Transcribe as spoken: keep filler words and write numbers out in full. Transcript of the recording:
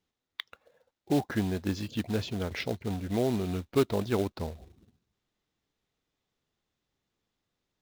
Aucune des équipes nationales championnes du monde ne peut en dire autant.